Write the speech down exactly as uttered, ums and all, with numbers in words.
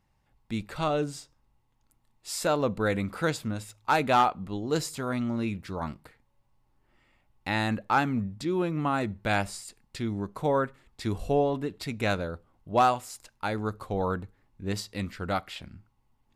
because celebrating Christmas, I got blisteringly drunk. And I'm doing my best to record, to hold it together whilst I record this introduction.